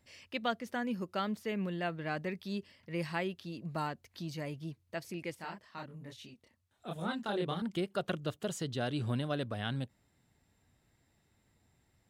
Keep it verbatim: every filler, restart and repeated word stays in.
कि पाकिस्तानी हुकाम से मुल्ला बरादर की रिहाई की बात की जाएगी। तफसील के साथ हारून रशीद। अफगान तालिबान के कतर दफ्तर से जारी होने वाले बयान में